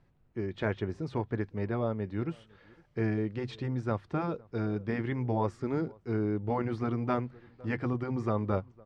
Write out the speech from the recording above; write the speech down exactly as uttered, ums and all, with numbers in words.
e, çerçevesinde sohbet etmeye devam ediyoruz. E, geçtiğimiz hafta e, devrim boğasını e, boynuzlarından yakaladığımız anda